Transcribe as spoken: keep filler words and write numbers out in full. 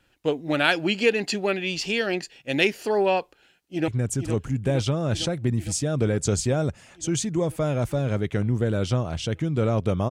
But when I we get into one of these hearings and they throw up, you know, n'attire plus d'agents à chaque bénéficiaire de l'aide sociale. Ceux-ci doivent faire affaire avec un nouvel agent à chacune de leurs demandes.